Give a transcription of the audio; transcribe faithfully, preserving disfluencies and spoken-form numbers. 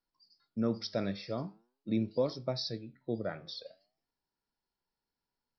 No obstant això, l'impost va seguir cobrant-se.